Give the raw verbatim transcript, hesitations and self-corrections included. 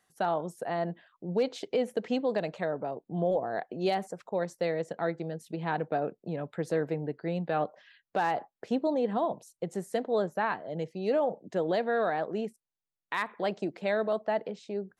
themselves, and which is the people going to care about more? Yes, of course, there is arguments to be had about, you know, preserving the green belt, but people need homes. It's as simple as that. And if you don't deliver, or at least act like you care about that issue,